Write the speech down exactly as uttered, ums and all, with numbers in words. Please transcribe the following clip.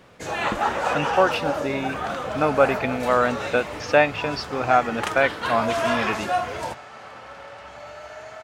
Unfortunately, nobody can warrant that sanctions will have an effect on the community.